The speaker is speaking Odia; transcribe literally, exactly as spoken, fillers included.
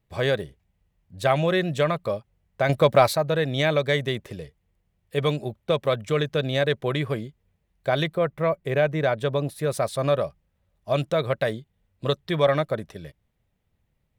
ଭୟରେ, ଜାମୋରିନ୍ ଜଣକ ତାଙ୍କ ପ୍ରାସାଦରେ ନିଆଁ ଲଗାଇ ଦେଇଥିଲେ ଏବଂ ଉକ୍ତ ପ୍ରଜ୍ଜ୍ୱଳିତ ନିଆଁରେ ପୋଡ଼ି ହୋଇ କାଲିକଟ୍‌ର ଏରାଦୀ ରାଜବଂଶୀୟ ଶାସନର ଅନ୍ତ ଘଟାଇ ମୃତ୍ୟୁବରଣ କରିଥିଲେ ।